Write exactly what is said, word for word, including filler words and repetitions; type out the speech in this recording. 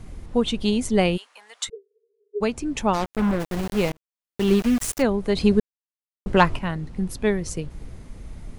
Portuguese lay in the tomb, waiting trial for more than a year, believing still that he was a Black Hand conspiracy.